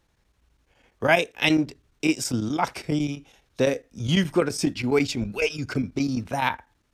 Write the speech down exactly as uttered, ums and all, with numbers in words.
right? And it's lucky that you've got a situation where you can be that